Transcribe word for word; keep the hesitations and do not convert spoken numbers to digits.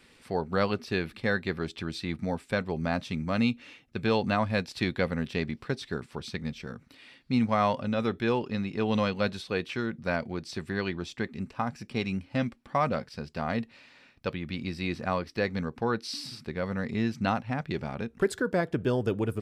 for relative caregivers to receive more federal matching money. The bill now heads to Governor J B Pritzker for signature. Meanwhile, another bill in the Illinois legislature that would severely restrict intoxicating hemp products has died. W B E Z's Alex Degman reports the governor is not happy about it. Pritzker backed a bill that would have